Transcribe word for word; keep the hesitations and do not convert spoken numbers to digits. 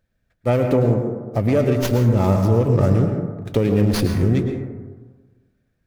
dajme tomu, a vyjadriť svoj názor na ňu, ktorý nemusí byť unik,